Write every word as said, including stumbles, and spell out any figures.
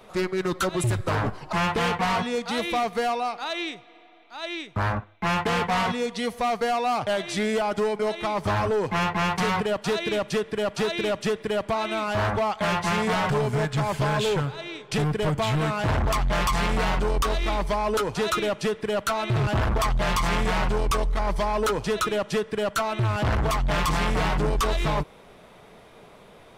termino com bucetão. Tem baile de favela. Aí, aí. Tem baile de favela. É dia do meu cavalo. De trepa, de trepa, de trepa, de trepa, de trepa na égua. É dia do meu cavalo. De trepa na égua. É dia do meu cavalo. De trepa, de trepa na égua. É dia do meu cavalo. De trepa, de trepa na égua. É dia do meu cavalo.